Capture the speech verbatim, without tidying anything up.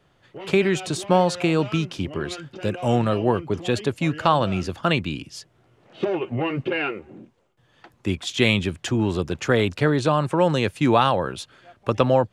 caters to small-scale beekeepers that own or work with just a few colonies of honeybees. Sold at one ten. The exchange of tools of the trade carries on for only a few hours, but the more